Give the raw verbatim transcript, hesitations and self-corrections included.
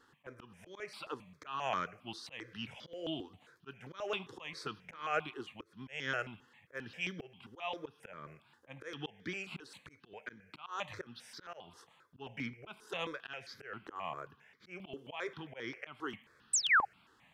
And the voice of God will say, behold, the dwelling place of God is with man, and he will dwell with them, and they will be his people, and God himself will be with them as their God. He will wipe away every